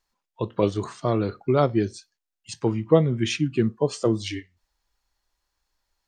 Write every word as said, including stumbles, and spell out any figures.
Odparł zuchwale kulawiec i z powikłanym wysiłkiem powstał z ziemi.